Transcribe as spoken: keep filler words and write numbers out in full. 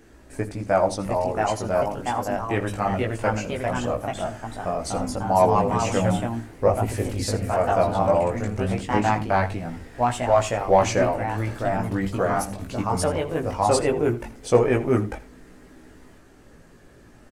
fifty thousand dollars for that. Every time an infection comes up, uh, some, some modeling has shown roughly fifty, seventy-five thousand dollars to bring the patient back in, wash out, wash out, wash out, recraft, recraft, and keep them. So it would, so it would, so it would.